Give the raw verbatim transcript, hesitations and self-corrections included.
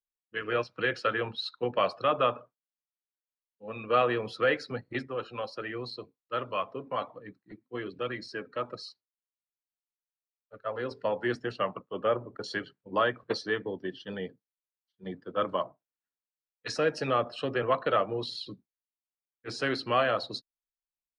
Bija liels prieks ar jums kopā strādāt un vēl jums veiksmi, izdošanos ar jūsu darbā turpmāk, ko jūs darīsiet katrs. Tā kā liels paldies tiešām par to darbu, kas ir laiku, kas ir ieguldīts šī, šī darbā. Es aicinātu šodien vakarā mūsu pie sevis mājās uz